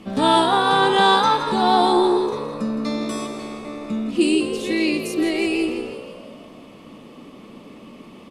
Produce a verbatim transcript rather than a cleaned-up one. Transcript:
Pot of gold, he treats me